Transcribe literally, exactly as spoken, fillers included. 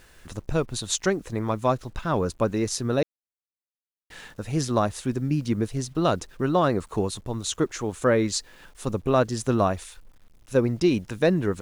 for the purpose of strengthening my vital powers by the assimilation of his life through the medium of his blood, relying of course upon the scriptural phrase, "For the blood is the life," though indeed the vendor of